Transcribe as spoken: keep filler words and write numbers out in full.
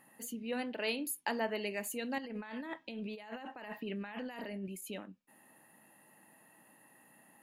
Recibió en Reims a la delegación alemana enviada para firmar la rendición.